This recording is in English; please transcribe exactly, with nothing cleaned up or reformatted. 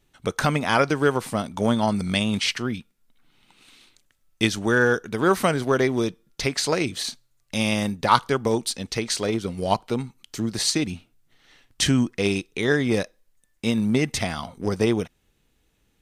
But coming out of the riverfront, going on the main street, is where the riverfront is where they would take slaves and dock their boats and take slaves and walk them through the city to a area in Midtown where they would